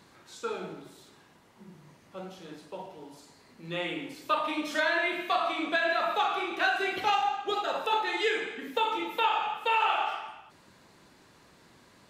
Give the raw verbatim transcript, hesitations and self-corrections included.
Stones, punches, bottles, names. Fucking tranny, fucking bender, fucking cussing, fuck! What the fuck are you? You fucking fuck! Fuck!